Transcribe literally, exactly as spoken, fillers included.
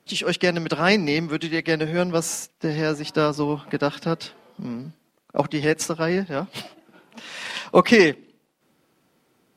ich euch gerne mit reinnehmen. Würdet ihr gerne hören, was der Herr sich da so gedacht hat? Hm. Auch die Hetzerreihe, ja? Okay.